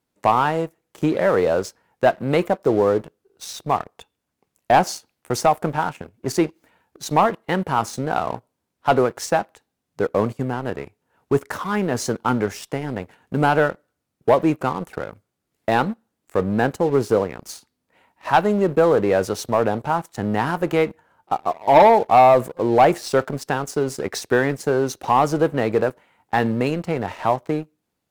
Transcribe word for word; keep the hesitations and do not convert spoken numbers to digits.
five key areas that make up the word SMART. S for self-compassion. You see, smart empaths know how to accept their own humanity with kindness and understanding, no matter what we've gone through. M for mental resilience. Having the ability as a smart empath to navigate uh, all of life circumstances, experiences, positive, negative, and maintain a healthy